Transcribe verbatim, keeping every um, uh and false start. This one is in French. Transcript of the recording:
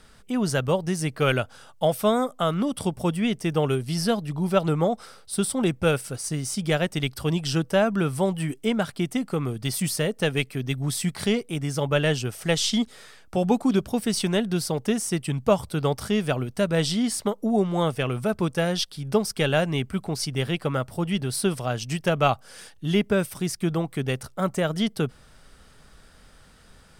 et aux abords des écoles. Enfin, un autre produit était dans le viseur du gouvernement, ce sont les puffs, ces cigarettes électroniques jetables vendues et marketées comme des sucettes avec des goûts sucrés et des emballages flashy. Pour beaucoup de professionnels de santé, c'est une porte d'entrée vers le tabagisme ou au moins vers le vapotage qui, dans ce cas-là, n'est plus considéré comme un produit de sevrage du tabac. Les puffs risquent donc d'être interdites.